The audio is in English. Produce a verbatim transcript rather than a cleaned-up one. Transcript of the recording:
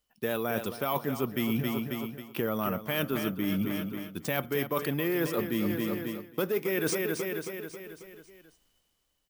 The Atlanta Falcons a B, Carolina Panthers a B, the Tampa Bay Buccaneers a B, but they gave us